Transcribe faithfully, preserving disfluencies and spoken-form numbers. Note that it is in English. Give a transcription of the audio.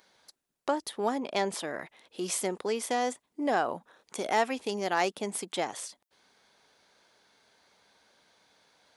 but one answer. He simply says no to everything that I can suggest.